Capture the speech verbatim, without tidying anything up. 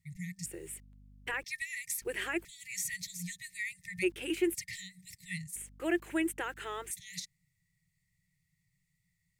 practices. Pack your bags with high-quality essentials you'll be wearing for vacations to come with Quince. Go to quince dot com slash